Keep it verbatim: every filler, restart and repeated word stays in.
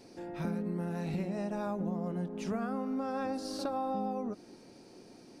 Hide my head, I wanna drown my sorrow.